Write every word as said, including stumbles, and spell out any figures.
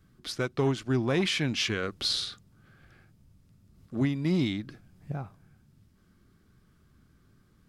that those relationships we need. Yeah.